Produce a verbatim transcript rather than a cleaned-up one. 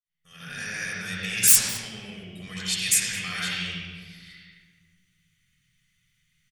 É, no início, como, como a gente tinha essa imagem